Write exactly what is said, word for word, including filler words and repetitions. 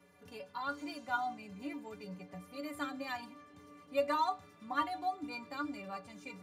के आखिरी गांव में भी वोटिंग की तस्वीरें सामने आई हैं। ये गांव मानेबोंग देंताम निर्वाचन क्षेत्र